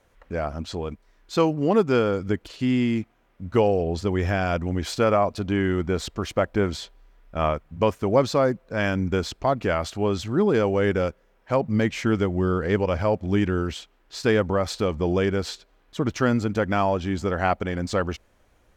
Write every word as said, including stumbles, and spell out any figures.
Yeah, absolutely. So one of the, the key goals that we had when we set out to do this Perspectives, uh, both the website and this podcast, was really a way to help make sure that we're able to help leaders stay abreast of the latest sort of trends and technologies that are happening in cybersecurity.